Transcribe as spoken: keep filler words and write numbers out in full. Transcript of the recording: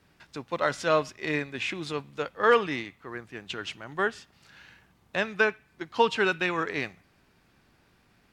to put ourselves in the shoes of the early Corinthian church members and the, the culture that they were in.